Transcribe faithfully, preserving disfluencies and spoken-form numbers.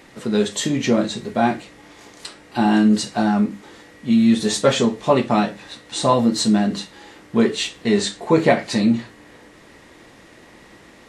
for those two joints at the back, and um, you use this special Polypipe solvent cement, which is quick acting